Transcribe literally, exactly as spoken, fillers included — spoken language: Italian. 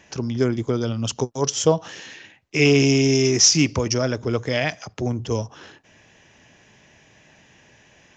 migliore di quello dell'anno scorso, e sì, poi Joel è quello che è, appunto